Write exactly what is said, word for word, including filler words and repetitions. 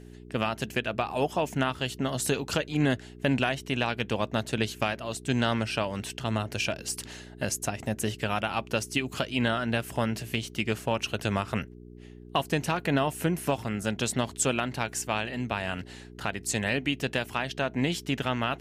Gewartet wird aber auch auf Nachrichten aus der Ukraine, wenngleich die Lage dort natürlich weitaus dynamischer und dramatischer ist. Es zeichnet sich gerade ab, dass die Ukrainer an der Front wichtige Fortschritte machen. Auf den Tag genau fünf Wochen sind es noch zur Landtagswahl in Bayern. Traditionell bietet der Freistaat nicht die dramatische